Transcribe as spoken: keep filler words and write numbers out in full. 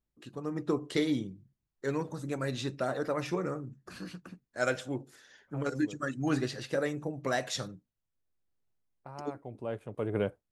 que quando eu me toquei, eu não conseguia mais digitar, eu tava chorando. Era tipo, uma das Caramba. últimas músicas, acho que era In Complexion. Ah, Complexion, pode crer.